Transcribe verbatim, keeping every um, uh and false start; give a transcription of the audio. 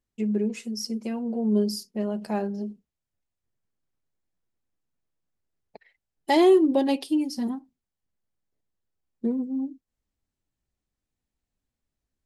De bruxas, e tem algumas pela casa. É, bonequinhos, né? Uhum.